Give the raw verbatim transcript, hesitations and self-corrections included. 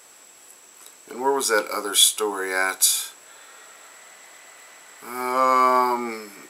And where was that other story at? Um,